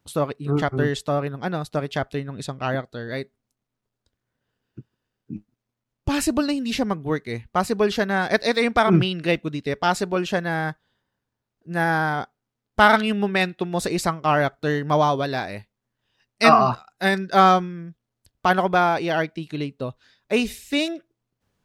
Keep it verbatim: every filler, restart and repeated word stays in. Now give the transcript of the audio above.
story, yung mm-hmm. chapter story ng ano, story chapter ng isang character, right? Possible na hindi siya mag-work eh. Possible siya na, et, ito yung parang main gripe ko dito eh. Possible siya na, na parang yung momentum mo sa isang character mawawala eh. And, uh-huh. and um, paano ko ba i-articulate to? I think